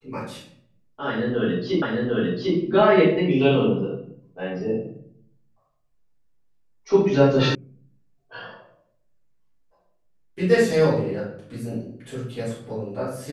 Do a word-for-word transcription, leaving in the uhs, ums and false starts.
maç. Aynen öyle ki aynen öyle ki gayet de güzel oynadı bence. Çok güzel taşıdı. Bir de şey oluyor ya bizim Türkiye futbolunda